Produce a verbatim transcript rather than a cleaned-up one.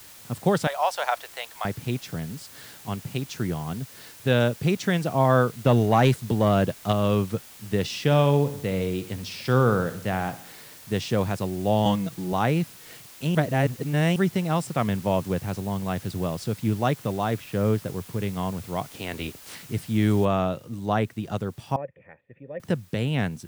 Of course, I also have to thank my patrons on Patreon. The patrons are the lifeblood of this show. They ensure that this show has a long life. And everything else that I'm involved with has a long life as well. So if you like the live shows that we're putting on with Rock Candy, if you uh, like the other podcasts, if you like the bands